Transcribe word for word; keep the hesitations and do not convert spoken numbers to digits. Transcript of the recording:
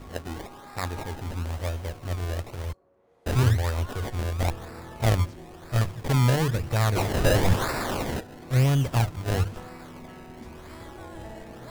every conversation that we had that never actually that we're more interested in. And uh, to know that God is there and uh, the